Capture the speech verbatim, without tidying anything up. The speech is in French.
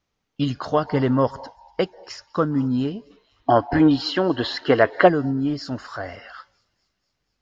Il croit qu'elle est morte excommuniée en punition de ce qu'elle a calomnié son frère.